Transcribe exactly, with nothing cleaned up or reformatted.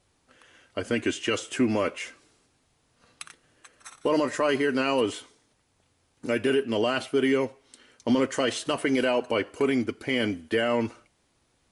I think it's just too much. What I'm going to try here now is, I did it in the last video, I'm going to try snuffing it out by putting the pan down